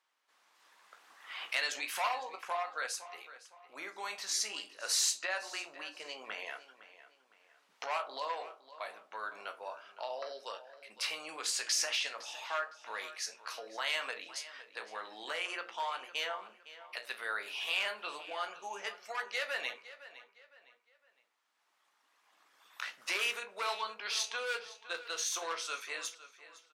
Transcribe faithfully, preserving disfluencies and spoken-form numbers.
And as we follow the progress of David, we are going to see a steadily weakening man, brought low by the burden of all the continuous succession of heartbreaks and calamities that were laid upon him at the very hand of the one who had forgiven him. David well understood that the source of his